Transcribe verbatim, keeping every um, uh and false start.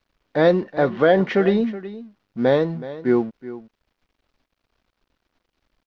and eventually man will